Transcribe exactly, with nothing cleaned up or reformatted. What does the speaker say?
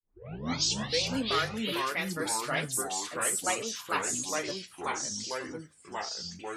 Mainly markedly transverse stripes, and slightly flattened, slightly flattened.